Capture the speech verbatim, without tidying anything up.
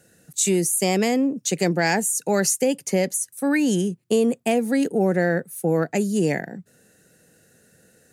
Choose salmon, chicken breasts, or steak tips free in every order for a year.